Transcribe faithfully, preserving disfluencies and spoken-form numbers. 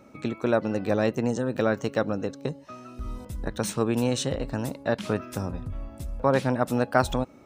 Click করলে আপনাদের গ্যালারিতে নিয়ে যাবে। গ্যালারি থেকে আপনাদেরকে একটা ছবি নিয়ে এসে এখানে অ্যাড করে দিতে হবে। পর এখানে আপনাদের কাস্টমার